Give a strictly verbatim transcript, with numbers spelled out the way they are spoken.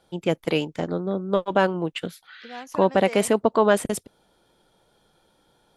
a treinta, no, no, no van muchos, Y van como para que sea solamente, un poco más